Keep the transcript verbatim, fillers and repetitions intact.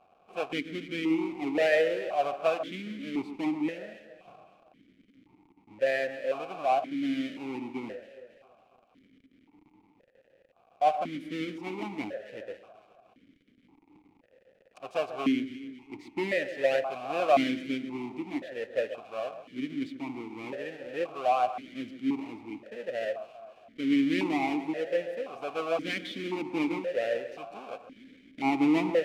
So it could be a way of approaching your spending than a little like you already do it. Often you feel remembering it. Because we experience life and realize that we didn't actually approach it well, we didn't respond to it well, we didn't live life as good as we could have, but we realized that there was actually a better way to do it. Uh, the longer